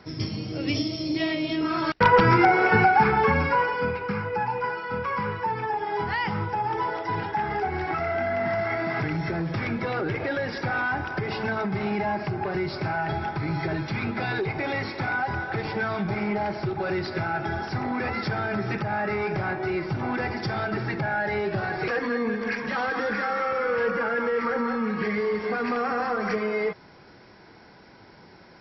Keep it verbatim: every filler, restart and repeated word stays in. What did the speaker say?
Superstar, twinkle twinkle little star, Krishna मेरा superstar. सूरज चांद सितारे गाते, सूरज चांद सितारे गाते. जान जा जान मन ये समा ये